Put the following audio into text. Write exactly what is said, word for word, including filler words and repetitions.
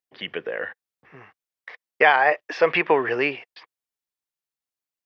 keep it there. Yeah, I, some people really